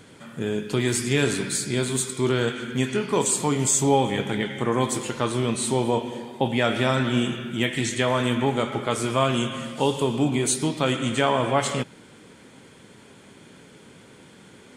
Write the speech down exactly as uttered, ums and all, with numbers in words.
to jest Jezus. Jezus, który nie tylko w swoim słowie, tak jak prorocy przekazując słowo, objawiali jakieś działanie Boga, pokazywali, oto Bóg jest tutaj i działa właśnie